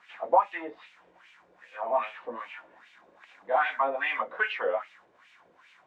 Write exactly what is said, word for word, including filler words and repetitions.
I bought these from a guy by the name of Kuchera.